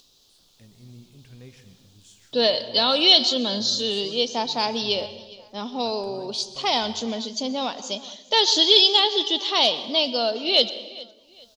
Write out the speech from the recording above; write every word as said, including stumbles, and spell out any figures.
对，然后月之门是月下沙利，然后太阳之门是千千晚星，但实际应该是去太那个月